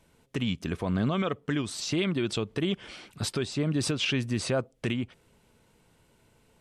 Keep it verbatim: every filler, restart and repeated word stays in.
три. Телефонный номер плюс семь девятьсот три сто семьдесят шестьдесят три